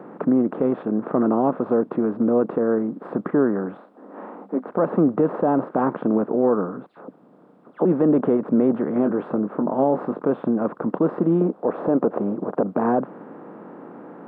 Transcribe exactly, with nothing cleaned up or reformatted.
communication from an officer to his military superiors, expressing dissatisfaction with orders. He vindicates Major Anderson from all suspicion of complicity or sympathy with the bad